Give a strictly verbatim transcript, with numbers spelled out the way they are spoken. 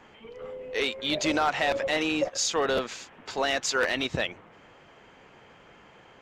You do not have any sort of plants or anything.